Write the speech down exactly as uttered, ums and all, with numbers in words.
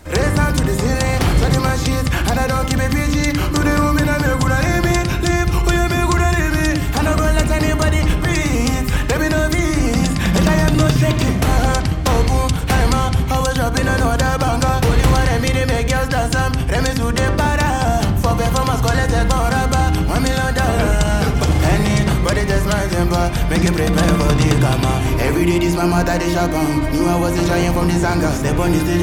Race out to the ceiling, study my shit, and I don't keep it P G. Do the woman and me good at me, live who you be good at me. I don't go let anybody breathe, there be no peace, and I am not shaking. Uh-huh, oh boom, I'm a, I was dropping another banger. Only one I mean, they make girls dance some, let me do the para. For performance, call it a coraba, one million dollars. Anybody just my temper, make it prepare for the karma. Every day this my mother, they shop on. Knew I wasn't trying from this anger, step on the stage.